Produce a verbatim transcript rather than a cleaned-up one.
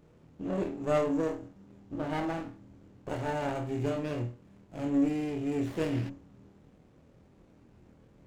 like velvet, Muhammad Taha Haji Jamil, and Lee Hee Seng.